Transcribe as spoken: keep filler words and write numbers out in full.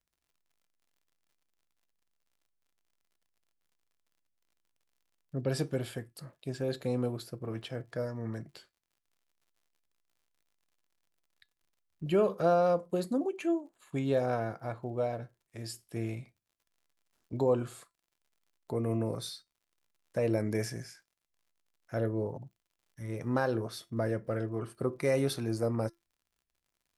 Me parece perfecto. Ya sabes que a mí me gusta aprovechar cada momento. Yo, ah, pues no mucho, fui a, a jugar este golf con unos tailandeses, algo eh, malos, vaya, para el golf. Creo que a ellos se les da más.